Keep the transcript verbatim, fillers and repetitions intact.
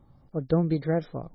or don't be dreadful.